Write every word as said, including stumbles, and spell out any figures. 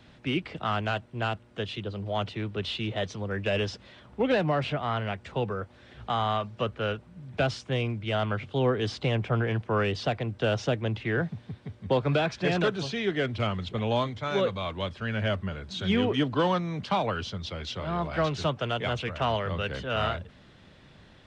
speak. Uh, not not that she doesn't want to, but she had some laryngitis. We're going to have Marsha on in October. Uh, but the best thing beyond Marsha Floor is Stan Turner in for a second uh, segment here. Welcome back, Stan. It's good to see you again, Tom. It's been a long time, well, about, what, three and a half minutes. And you, you, you've grown taller since I saw well, you last. I've grown something, not yeah, necessarily right. taller, okay, but... Uh, right.